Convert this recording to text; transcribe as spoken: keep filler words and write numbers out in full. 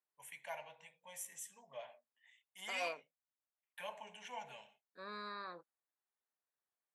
Eu fiquei, caramba, eu tenho que conhecer esse lugar. E é. Campos do Jordão. Hum.